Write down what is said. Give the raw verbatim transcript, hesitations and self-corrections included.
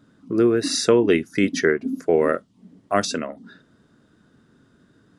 Lewis solely featured for Arsenal.